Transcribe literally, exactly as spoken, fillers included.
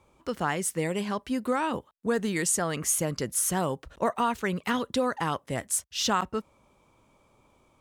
Shopify's there to help you grow. Whether you're selling scented soap or offering outdoor outfits, Shopify